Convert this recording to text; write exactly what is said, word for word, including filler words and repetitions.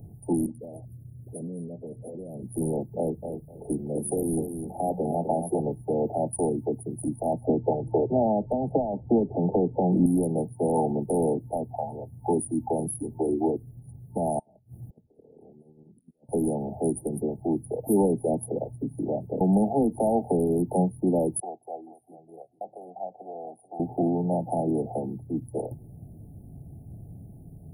附加前面那个车辆已经有在在停了，所以他等他发现的时候，他做一个紧急刹车动作。那当下做乘客送医院的时候，我们都有带同仁过去关心慰问。那我们费用会全权负责，各位加起来十几万的，我们会召回公司来做教育训练。那对于他这个疏忽，那他也很自责。